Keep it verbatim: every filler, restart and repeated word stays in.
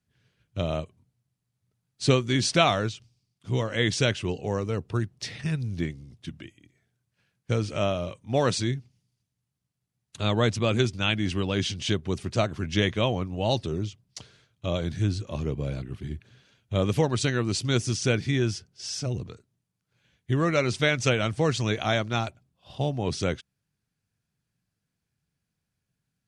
Uh, so these stars who are asexual, or they're pretending to be, because uh, Morrissey uh, writes about his nineties relationship with photographer Jake Owen Walters uh, in his autobiography. Uh, the former singer of the Smiths has said he is celibate. He wrote on his fan site, "Unfortunately, I am not homosexual."